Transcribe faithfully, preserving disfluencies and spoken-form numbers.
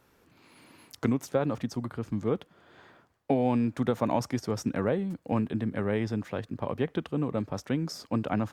genutzt werden, auf die zugegriffen wird. Und du davon ausgehst, du hast ein Array und in dem Array sind vielleicht ein paar Objekte drin oder ein paar Strings und einer